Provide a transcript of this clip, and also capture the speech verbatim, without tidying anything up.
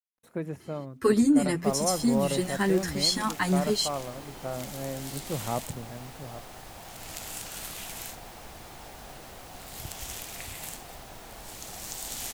Pauline est la petite-fille du général autrichien Heinrich.